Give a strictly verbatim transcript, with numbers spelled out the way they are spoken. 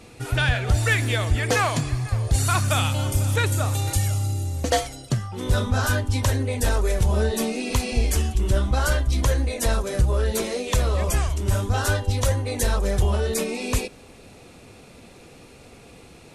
Style, bring you, you know. Haha, sister. Nambati bandi nawe holy. Nambati bandi nawe holy yo. Nambati bandi nawe holy.